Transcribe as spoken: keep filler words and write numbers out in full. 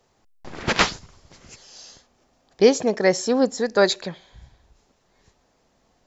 песня красивые цветочки